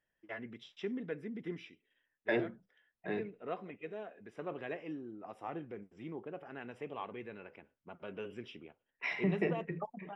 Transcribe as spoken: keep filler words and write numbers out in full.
يعني بتشم البنزين بتمشي. حلو. تمام. حلو. لكن رغم كده بسبب غلاء الاسعار البنزين وكده، فانا انا سايب العربيه دي انا راكنها ما بنزلش بيها. الناس بقى بتاخد